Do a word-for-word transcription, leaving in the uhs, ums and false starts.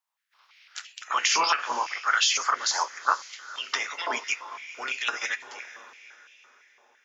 Quan s'usa com a preparació farmacèutica, conté com a mínim un ingredient actiu.